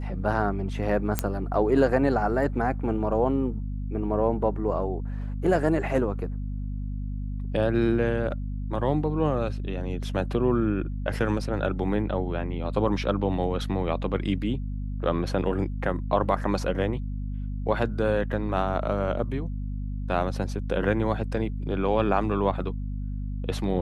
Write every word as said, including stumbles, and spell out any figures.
بتحبها من شهاب مثلا، او ايه الاغاني اللي علقت معاك من مروان من مروان بابلو، او ايه الاغاني الحلوه كده؟ ال- مروان بابلو أنا يعني سمعت له ال- اخر مثلا البومين، او يعني يعتبر مش البوم، هو اسمه يعتبر اي بي. تبقى مثلا نقول كام اربع خمس اغاني. واحد آه، كان مع آه، ابيو بتاع مثلا ست اغاني. واحد تاني اللي هو اللي عامله لوحده اسمه